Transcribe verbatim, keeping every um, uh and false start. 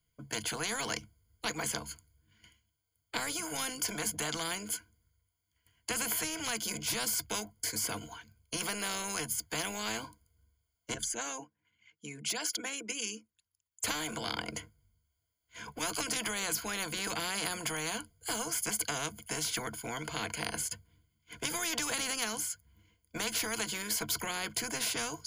habitually early, like myself. Are you one to miss deadlines? Does it seem like you just spoke to someone, even though it's been a while? If so, you just may be time blind. Welcome to Drea's Point of View. I am Drea, the hostess of this short-form podcast. Before you do anything else, make sure that you subscribe to this show